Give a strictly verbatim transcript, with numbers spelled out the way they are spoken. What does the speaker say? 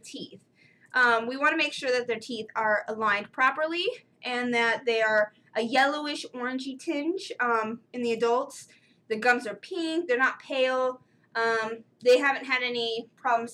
teeth. Um, we want to make sure that their teeth are aligned properly and that they are a yellowish orangey tinge um, in the adults. The gums are pink, they're not pale. Um, they haven't had any problems